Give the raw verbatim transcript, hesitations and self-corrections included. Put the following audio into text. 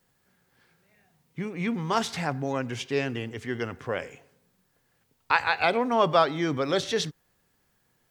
You, you must have more understanding if you're going to pray. I, I, I don't know about you, but let's just